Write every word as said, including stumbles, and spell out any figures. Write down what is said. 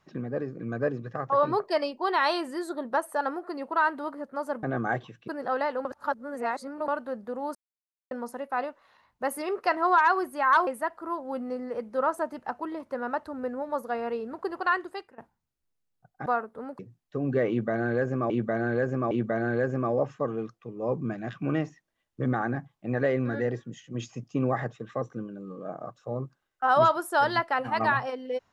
المدارس المدارس بتاعتك هو انت. ممكن يكون عايز يشغل، بس انا ممكن يكون عنده وجهة نظر. انا معاكي في كده. ممكن الاولياء الامور بتاخد زي عشان برضه الدروس، المصاريف عليهم، بس يمكن هو عاوز يعاوز يذاكروا وان ال- الدراسة تبقى كل اهتماماتهم من هم صغيرين. ممكن يكون عنده فكرة برضه. ممكن تقوم جاي يبقى انا لازم أو... يبقى انا لازم أو... يبقى انا لازم اوفر للطلاب مناخ مناسب، بمعنى ان الاقي مم. المدارس مش مش ستين واحد في الفصل من الاطفال، هو مش بص اقول لك على حاجة،